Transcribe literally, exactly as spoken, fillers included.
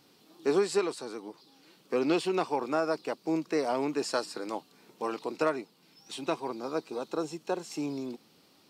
Eso sí se los aseguro. Pero no es una jornada que apunte a un desastre, no. Por el contrario, es una jornada que va a transitar sin ningún